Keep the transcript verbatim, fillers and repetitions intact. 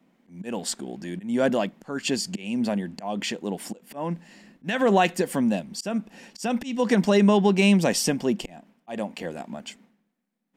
middle school, dude. And you had to like purchase games on your dog shit little flip phone. Never liked it from them. Some some people can play mobile games. I simply can't. I don't care that much.